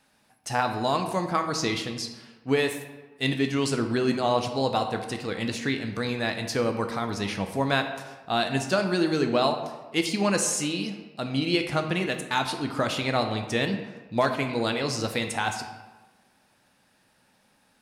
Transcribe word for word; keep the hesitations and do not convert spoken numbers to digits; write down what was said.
to have long-form conversations with individuals that are really knowledgeable about their particular industry and bringing that into a more conversational format. Uh, and it's done really, really well. If you want to see a media company that's absolutely crushing it on LinkedIn, Marketing Millennials is a fantastic